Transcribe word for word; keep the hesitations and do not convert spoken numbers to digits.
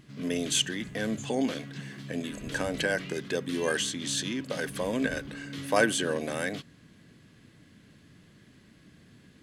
Main Street in Pullman. And you can contact the W R C C by phone at five oh nine,